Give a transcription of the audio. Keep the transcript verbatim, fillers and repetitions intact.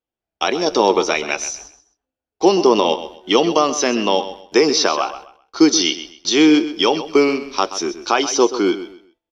ありがとうございます。今度のよんばん線の電車はくじじゅうよんぷん発快速。